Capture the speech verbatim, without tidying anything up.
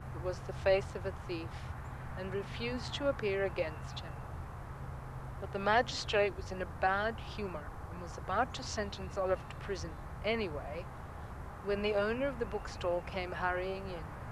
It was the face of a thief, and refused to appear against him. But the magistrate was in a bad humour, and was about to sentence Oliver to prison anyway, when the owner of the bookstall came hurrying in.